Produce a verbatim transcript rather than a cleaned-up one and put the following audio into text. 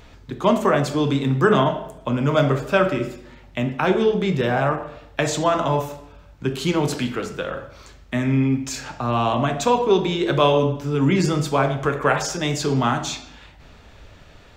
The conference will be in Brno on November thirtieth, and I will be there as one of the keynote speakers there. And uh, my talk will be about the reasons why we procrastinate so much